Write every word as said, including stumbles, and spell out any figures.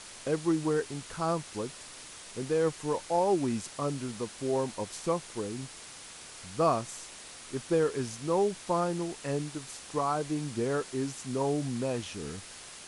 everywhere in conflict, and therefore always under the form of suffering. Thus, if there is no final end of striving, there is no measure